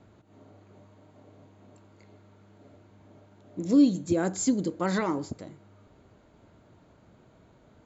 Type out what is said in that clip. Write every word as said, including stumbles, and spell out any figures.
выйди отсюда пожалуйста